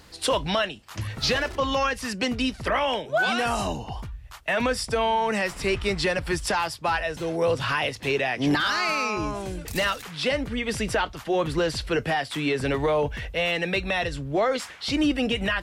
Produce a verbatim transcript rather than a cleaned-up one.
Let's talk money. Jennifer Lawrence has been dethroned. What? No. Emma Stone has taken Jennifer's top spot as the world's highest paid actress. Nice. Now, Jen previously topped the Forbes list for the past two years in a row, and to make matters worse, she didn't even get knocked